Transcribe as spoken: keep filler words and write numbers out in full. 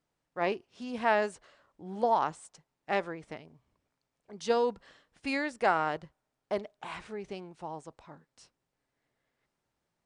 right? He has lost everything. Job fears God, and everything falls apart.